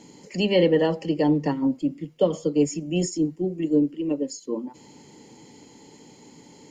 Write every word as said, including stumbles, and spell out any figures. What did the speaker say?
Scrivere per altri cantanti, piuttosto che esibirsi in pubblico in prima persona.